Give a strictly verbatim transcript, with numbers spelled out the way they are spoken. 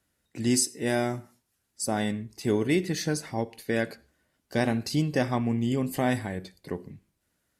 ließ er sein theoretisches Hauptwerk "Garantien der Harmonie und Freiheit" drucken.